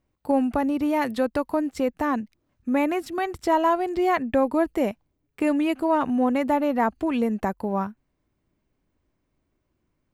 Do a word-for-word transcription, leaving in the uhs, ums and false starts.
Company ᱨᱮᱭᱟᱜ ᱡᱚᱛᱚ ᱠᱷᱚᱱ ᱪᱮᱛᱟᱱ ᱢᱮᱹᱱᱮᱡᱢᱮᱱᱴ ᱪᱟᱞᱟᱣᱮᱱ ᱨᱮᱭᱟᱜ ᱰᱚᱜᱚᱨᱛᱮ ᱠᱟᱹᱢᱤᱭᱟᱹ ᱠᱚᱣᱟᱜ ᱢᱚᱱᱮ ᱫᱟᱲᱮ ᱨᱟᱹᱯᱩᱫ ᱞᱮᱱ ᱛᱟᱠᱚᱣᱟ ᱾